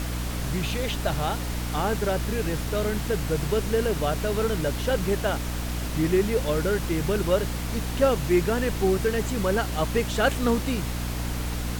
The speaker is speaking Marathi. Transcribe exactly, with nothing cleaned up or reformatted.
विशेषतः आज रात्री रेस्टॉरंटचं गजबजलेलं वातावरण लक्षात घेता, दिलेली ऑर्डर टेबलवर इतक्या वेगाने पोहोचण्याची मला अपेक्षाच नव्हती.